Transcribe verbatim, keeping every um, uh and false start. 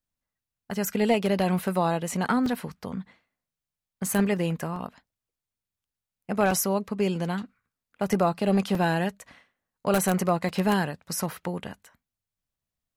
Att jag skulle lägga det där hon förvarade sina andra foton. Men sen blev det inte av. Jag bara såg på bilderna, la tillbaka dem i kuvertet och la sen tillbaka kuvertet på soffbordet.